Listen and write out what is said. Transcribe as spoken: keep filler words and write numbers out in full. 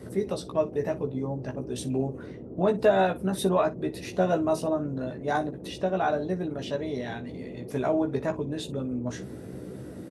في تاسكات بتاخد يوم، تاخد اسبوع، وانت في نفس الوقت بتشتغل مثلا، يعني بتشتغل على الليفل مشاريع، يعني في الاول بتاخد نسبة من المشروع